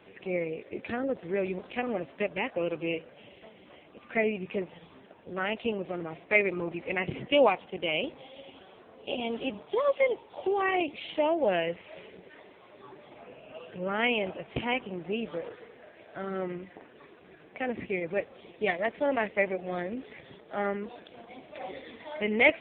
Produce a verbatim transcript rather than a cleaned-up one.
scary. It kind of looks real. You kind of want to step back a little bit. It's crazy because Lion King was one of my favorite movies, and I still watch today. And it doesn't quite show us lions attacking zebras. Um, kind of scary, but yeah, that's one of my favorite ones. Um, the next